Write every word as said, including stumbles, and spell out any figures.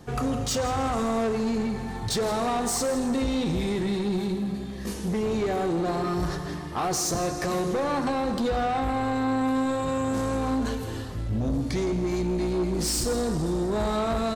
Ku cari jalan sendiri, biarlah asal kau bahagia. Mungkin ini semua